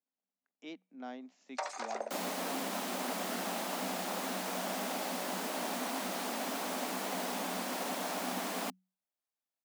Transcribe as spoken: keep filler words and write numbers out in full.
eight nine six one.